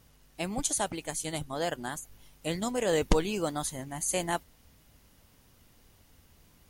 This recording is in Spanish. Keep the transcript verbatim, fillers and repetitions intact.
En muchas aplicaciones modernas, el número de polígonos en una escena puede ser variable.